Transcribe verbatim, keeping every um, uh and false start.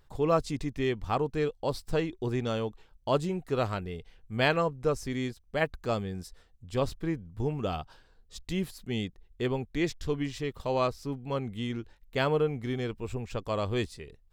খোলা চিঠিতে ভারতের অস্থায়ী অধিনায়ক Ajinkya Rahane, man of the series Pat Cummins, Jasprit Bumrah, Steve Smith এবং টেস্ট অভিষেক হওয়া শুভমন গিল, ক্যামেরন গ্রিনের প্রশংসা করা হয়েছে